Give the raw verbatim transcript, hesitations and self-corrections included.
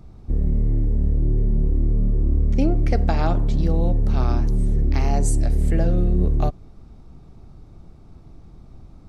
Think about your path as a flow of